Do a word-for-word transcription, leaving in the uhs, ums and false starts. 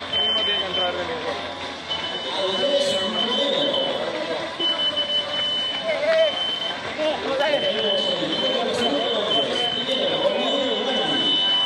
Prima devi entrare nel